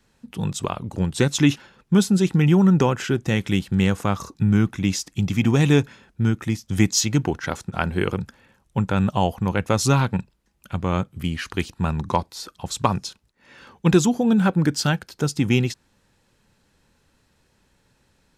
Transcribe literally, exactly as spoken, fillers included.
Und zwar grundsätzlich müssen sich Millionen Deutsche täglich mehrfach möglichst individuelle, möglichst witzige Botschaften anhören und dann auch noch etwas sagen. Aber wie spricht man Gott aufs Band? Untersuchungen haben gezeigt, dass die wenigsten